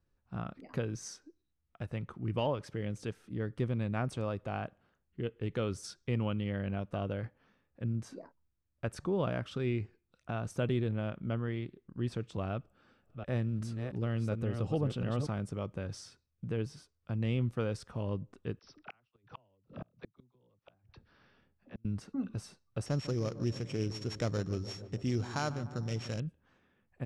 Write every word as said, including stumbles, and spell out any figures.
Because uh, yeah. I think we've all experienced, if you're given an answer like that, it goes in one ear and out the other. And yeah. at school, I actually uh, studied in a memory research lab and mm-hmm. learned that there's a whole bunch of neuroscience about this. There's a name for this called, it's actually called uh, the Google effect. And hmm. es- essentially what researchers discovered was if you have information